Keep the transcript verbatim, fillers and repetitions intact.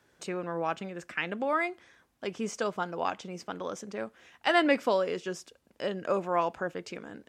to and we're watching it is kind of boring, like he's still fun to watch and he's fun to listen to. And then Mick Foley is just an overall perfect human.